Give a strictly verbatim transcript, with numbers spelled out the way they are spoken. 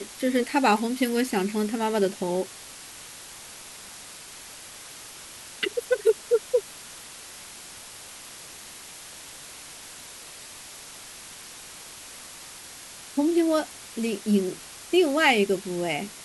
就是他把红苹果想成他妈妈的头。红苹果另另另外一个部位。